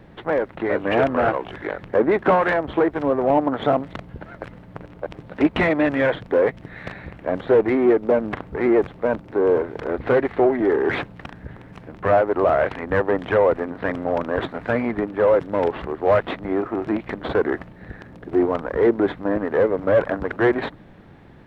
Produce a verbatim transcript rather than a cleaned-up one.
Smith came in. Uh, again. Have you caught him sleeping with a woman or something? He came in yesterday and said he had been he had spent uh, thirty-four years in private life. He never enjoyed anything more than this. And the thing he'd enjoyed most was watching you, who he considered to be one of the ablest men he'd ever met and the greatest